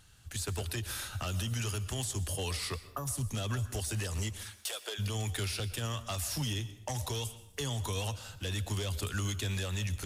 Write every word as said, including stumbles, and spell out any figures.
puisse apporter un début de réponse aux proches. Insoutenable pour ces derniers qui appellent donc chacun à fouiller encore et encore. La découverte le week-end dernier du